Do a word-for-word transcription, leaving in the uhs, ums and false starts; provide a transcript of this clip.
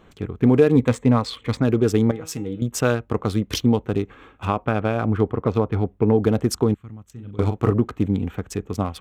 Ty moderní testy nás v současné době zajímají asi nejvíce, prokazují přímo tedy H P V a můžou prokazovat jeho plnou genetickou informaci nebo jeho produktivní infekci. To znamená,